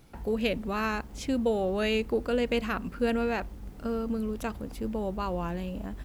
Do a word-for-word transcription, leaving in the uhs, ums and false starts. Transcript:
กูเห็นว่าชื่อโบเว้ยกูก็เลยไปถามเพื่อนว่าแบบเออมึงรู้จักคนชื่อโบเปล่าวะอะไรเงี้ย